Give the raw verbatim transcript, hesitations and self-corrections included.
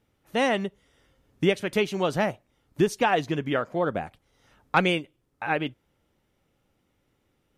Then the expectation was, hey, this guy is going to be our quarterback. I mean, I mean,